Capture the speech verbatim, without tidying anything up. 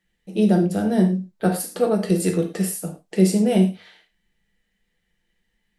이 남자는 랍스터가 되지 못했어. 대신에